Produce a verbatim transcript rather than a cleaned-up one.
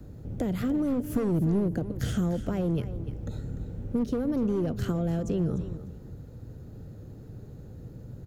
แต่ถ้ามึงฝืนอยู่กับเขาไปเนี่ยมึงคิดว่ามันดีกับเขาแล้วจริงเหรอ